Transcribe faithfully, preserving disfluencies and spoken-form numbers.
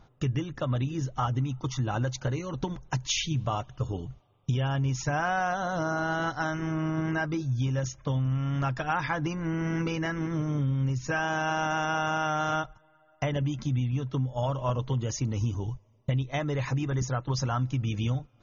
कि दिल का मरीज आदमी कुछ लालच करे और तुम अच्छी बात कहो। या निसाअन नबी लस्तुन्ना कअहदिन मिनन निसा, ए नबी की बीवियों तुम और औरतों जैसी नहीं हो, यानी ए मेरे हबीब अलैहिस्सलातु वस्सलाम की बीवियों